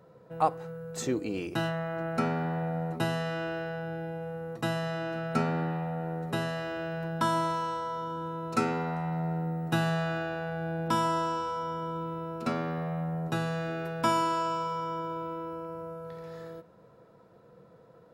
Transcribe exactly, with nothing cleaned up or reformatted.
up to E.